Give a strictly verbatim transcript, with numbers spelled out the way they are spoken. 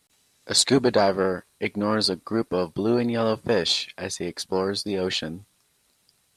A scuba diver ignores a group of blue and yellow fish as he explores the ocean.